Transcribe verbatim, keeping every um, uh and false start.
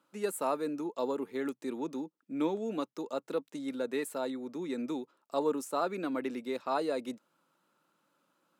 ವ್ಯಕ್ತಿಯ ಸಾವೆಂದು ಅವರು ಹೇಳುತ್ತಿರುವುದು ನೋವು ಮತ್ತು ಅತೃಪ್ತಿಯಿಲ್ಲದೆ ಸಾಯುವುದು ಎಂದು ಅವರು ಸಾವಿನ ಮಡಿಲಿಗೆ ಹಾಯಾಗಿ